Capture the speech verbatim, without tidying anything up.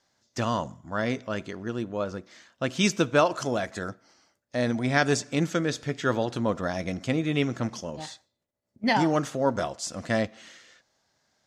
dumb, right? Like it really was like, like he's the belt collector and we have this infamous picture of Ultimo Dragon. Kenny didn't even come close. Yeah. No. He won four belts. Okay.